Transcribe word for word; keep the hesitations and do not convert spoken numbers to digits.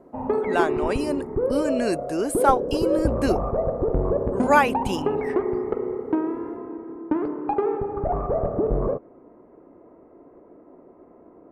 La noi în I N D sau I N D. Writing.